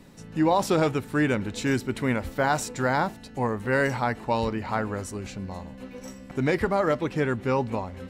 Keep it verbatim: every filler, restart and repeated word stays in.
You also have the freedom to choose between a fast draft or a very high quality, high resolution model. The MakerBot Replicator build volume